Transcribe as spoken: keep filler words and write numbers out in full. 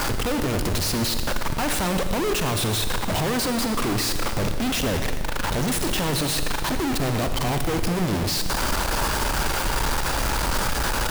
The clothing of the deceased, I found on the trousers a horizontal crease on each leg, as if the trousers had been turned up halfway to the knees.